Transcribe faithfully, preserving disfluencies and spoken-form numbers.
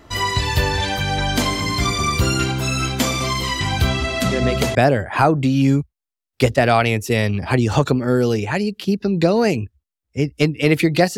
To make it better, how do you get that audience in? How do you hook them early? How do you keep them going? It, and, and if your guest